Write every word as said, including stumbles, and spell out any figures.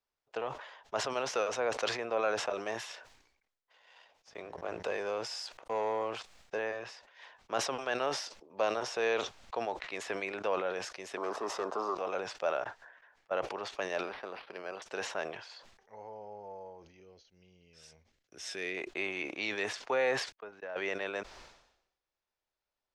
Más o menos te vas a gastar cien dólares al mes. cincuenta y dos por tres. Más o menos van a ser como quince mil dólares, quince mil seiscientos dólares para, para puros pañales en los primeros tres años. Oh, Dios mío. Sí, y, y después pues ya viene el